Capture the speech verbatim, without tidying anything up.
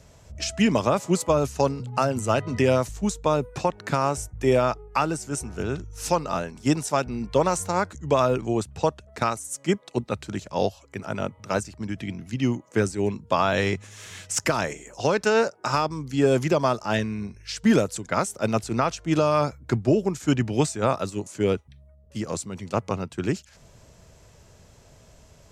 Spielmacher, Fußball von allen Seiten, der Fußball-Podcast, der alles wissen will, von allen. Jeden zweiten Donnerstag, überall, wo es Podcasts gibt und natürlich auch in einer dreißigminütigen Videoversion bei Sky. Heute haben wir wieder mal einen Spieler zu Gast, einen Nationalspieler, geboren für die Borussia, also für die aus Mönchengladbach natürlich.